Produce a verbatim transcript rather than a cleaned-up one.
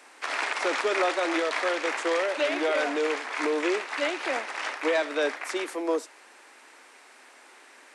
So good luck on your further tour Thank and your you. new movie. Thank you. We have the Tea for Moose.